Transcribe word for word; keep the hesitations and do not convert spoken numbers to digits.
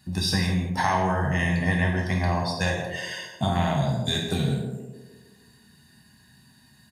the same power and, and everything else that, uh, that the